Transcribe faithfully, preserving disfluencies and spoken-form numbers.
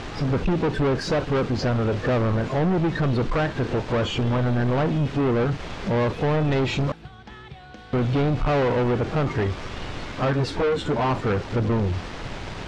of the people to accept representative government only becomes a practical question when an enlightened ruler, or a foreign nation, would gain power over the country, are disposed to offer it the boon.